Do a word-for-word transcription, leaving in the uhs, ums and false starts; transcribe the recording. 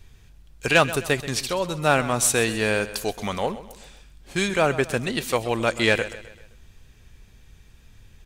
Räntetäckningsgraden närmar sig två komma noll. Hur arbetar ni för att hålla er